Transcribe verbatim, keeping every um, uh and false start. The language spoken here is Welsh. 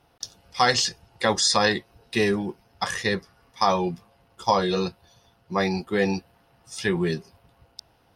Paill gawsai gyw achub pawb coel, mae'n gwyn friwydd.